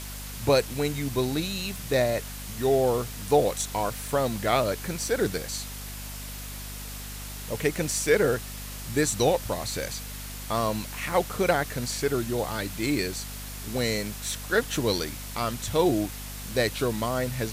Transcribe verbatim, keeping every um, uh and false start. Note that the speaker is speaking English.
But when you believe that your thoughts are from God, consider this. Okay, consider this thought process. Um, how could I consider your ideas when scripturally I'm told that your mind has